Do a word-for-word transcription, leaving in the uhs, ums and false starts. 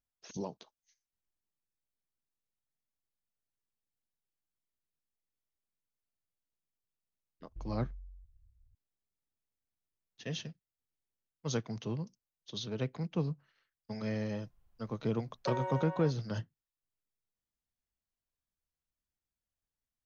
Flauta. Não, claro. Sim, sim. Mas é como tudo. Estás a ver, é como tudo. Não é, não é qualquer um que toca qualquer coisa, não é?